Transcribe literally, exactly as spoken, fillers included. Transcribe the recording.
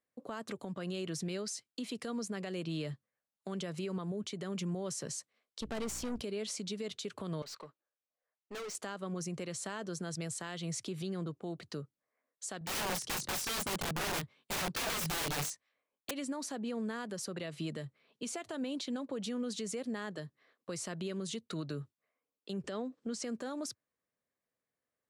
quatro companheiros meus e ficamos na galeria, onde havia uma multidão de moças que pareciam querer se divertir conosco. Não estávamos interessados nas mensagens que vinham do púlpito. Sabíamos que as pessoas da tribuna eram todas velhas. Eles não sabiam nada sobre a vida e certamente não podiam nos dizer nada, pois sabíamos de tudo. Então, nos sentamos